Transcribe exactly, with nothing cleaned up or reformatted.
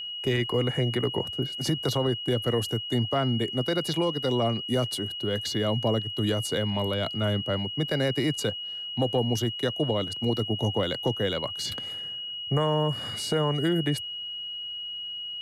keikoille henkilökohtaisesti. Sitten sovittiin ja perustettiin bändi. No teidät siis luokitellaan jats-yhtyeeksi ja on palkittu jats-emmalla ja näin päin, mutta miten Eeti itse mopon musiikkia kuvailisit muuten kuin kokeile, kokeilevaksi? No se on yhdist...